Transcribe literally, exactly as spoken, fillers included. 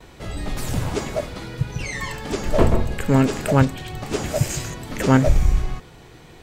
Come on, come on. Come on.